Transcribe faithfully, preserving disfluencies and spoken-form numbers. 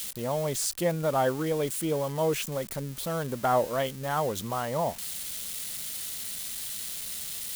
The only skin that I really feel emotionally concerned about right now is my own.